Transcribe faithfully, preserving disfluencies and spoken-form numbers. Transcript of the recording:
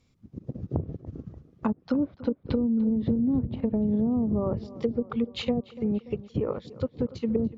А то, то, то мне жена вчера жаловалась, ты выключаться не хотела, что-то у тебя